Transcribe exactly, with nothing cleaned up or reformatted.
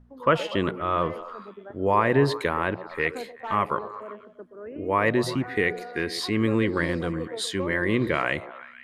Question of why does God pick Abram? Why does he pick this seemingly random Sumerian guy